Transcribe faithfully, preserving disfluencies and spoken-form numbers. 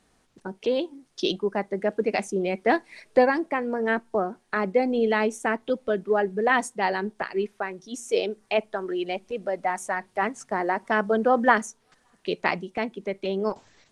Okey, cikgu kata apa dia kat sini kata, terangkan mengapa ada nilai satu per dua belas dalam takrifan jisim atom relatif berdasarkan skala karbon dua belas. Okey, tadi kan kita tengok